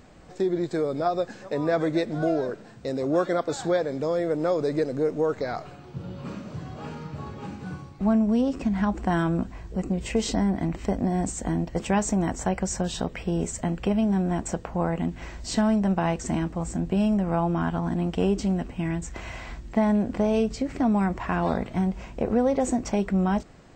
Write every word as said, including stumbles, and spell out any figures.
activity to another and never getting bored. And they're working up a sweat and don't even know they're getting a good workout. When we can help them with nutrition and fitness and addressing that psychosocial piece and giving them that support and showing them by examples and being the role model and engaging the parents, then they do feel more empowered, and it really doesn't take much.